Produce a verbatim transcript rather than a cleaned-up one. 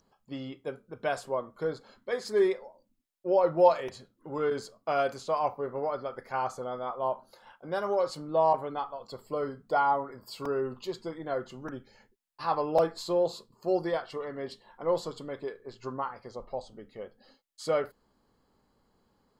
the, the, the best one. Because basically what I wanted was uh, to start off with, I wanted like the castle and that lot. And then I wanted some lava and that lot to flow down and through, just to, you know, to really have a light source for the actual image, and also to make it as dramatic as I possibly could. So